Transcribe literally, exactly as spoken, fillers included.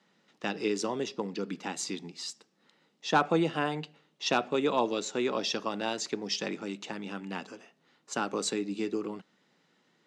در اعزامش به اونجا بی تأثیر نیست. شب‌های هنگ شب‌های آوازهای عاشقانه است که مشتری‌های کمی هم نداره. سربازهای دیگه دور اون